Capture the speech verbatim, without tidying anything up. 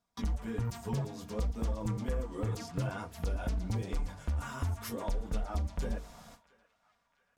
Pitfalls, but the mirrors laugh at me. I've crawled out bed